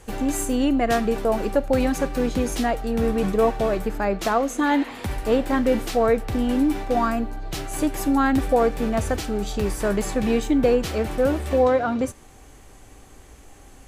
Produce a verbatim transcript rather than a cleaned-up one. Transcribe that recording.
E T C, meron ditong, ito po yung satoshis na i-withdraw ko, eighty-five thousand eight hundred fourteen point six one four zero na satoshis. So, distribution date, April fourth. Ang